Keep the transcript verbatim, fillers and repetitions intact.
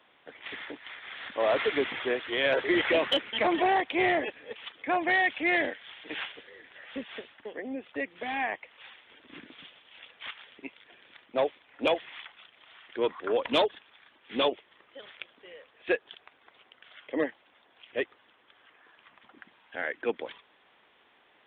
Oh, that's a good stick. Yeah, here you go. Come back here. Come back here. Bring the stick back. Nope. Nope. Good boy. Nope. Nope. Sit. Come here. Hey. All right. Good boy.